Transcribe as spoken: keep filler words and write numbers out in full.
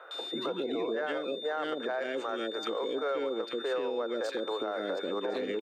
Ik zie dat niet. Ja, ja, bedrijven maken natuurlijk ook, uh, wordt ook veel WhatsApp doorgehaald door de